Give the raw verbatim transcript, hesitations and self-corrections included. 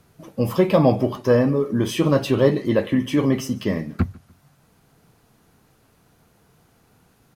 ont fréquemment pour thème le surnaturel et la culture mexicaine.